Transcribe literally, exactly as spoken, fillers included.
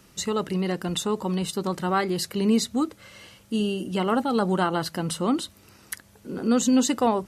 La primera cançó, com neix tot el treball, és Clint Eastwood, i, i a l'hora d'elaborar les cançons, no, no sé com,